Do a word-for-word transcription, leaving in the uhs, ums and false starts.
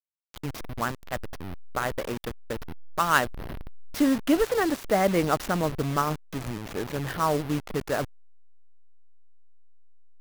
by the age of thirty-five, to give us an understanding of some of the mouth diseases and how we could uh,